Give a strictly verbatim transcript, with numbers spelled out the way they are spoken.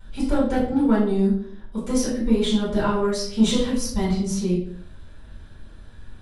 He thought that no one knew of this occupation of the hours he should have spent in sleep.